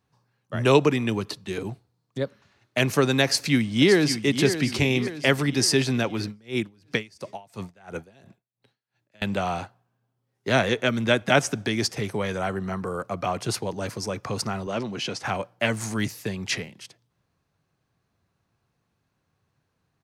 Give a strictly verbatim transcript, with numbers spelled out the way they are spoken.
Right. Nobody knew what to do. Yep. And for the next few years, few it years, just became years, every years, decision years. that was made was based off of that event. And uh, yeah, it, I mean, that that's the biggest takeaway that I remember about just what life was like post nine eleven was just how everything changed.